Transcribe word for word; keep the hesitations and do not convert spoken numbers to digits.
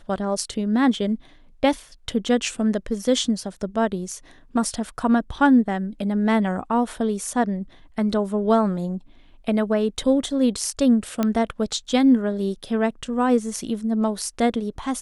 What else to imagine? Death, to judge from the positions of the bodies, must have come upon them in a manner awfully sudden and overwhelming, in a way totally distinct from that which generally characterizes even the most deadly pestilence.